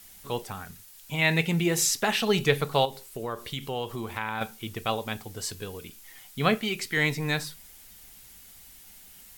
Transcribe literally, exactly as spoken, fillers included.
time. And it can be especially difficult for people who have a developmental disability. You might be experiencing this